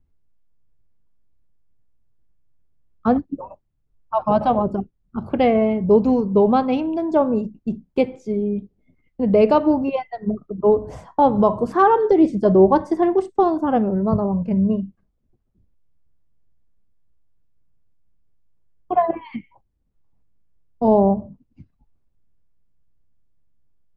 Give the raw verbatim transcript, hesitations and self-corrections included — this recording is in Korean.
아니, 아, 맞아, 맞아. 아, 그래. 너도 너만의 힘든 점이 있, 있겠지. 근데 내가 보기에는 막 너, 아, 막 사람들이 진짜 너같이 살고 싶어 하는 사람이 얼마나 많겠니? 그래. 어,